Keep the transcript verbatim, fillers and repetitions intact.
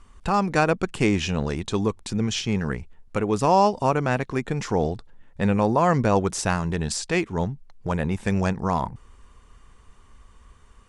Tom got up occasionally to look to the machinery, but it was all automatically controlled, and an alarm bell would sound in his stateroom when anything went wrong.